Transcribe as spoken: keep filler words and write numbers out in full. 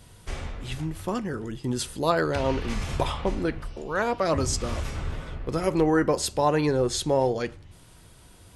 even funner, where you can just fly around and bomb the crap out of stuff without having to worry about spotting in a small, like,